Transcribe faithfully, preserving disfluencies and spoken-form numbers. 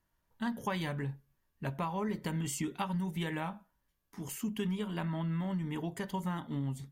Incroyable ! La parole est à Monsieur Arnaud Viala, pour soutenir l'amendement numéro quatre-vingt-onze.